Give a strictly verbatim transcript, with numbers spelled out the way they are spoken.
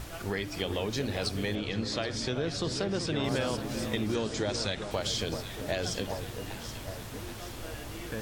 great theologian, has many insights to this. So send us an email and we'll address that question as it